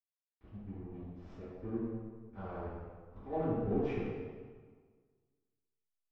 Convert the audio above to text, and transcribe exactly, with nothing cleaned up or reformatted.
Mm, second, I call him bullshit.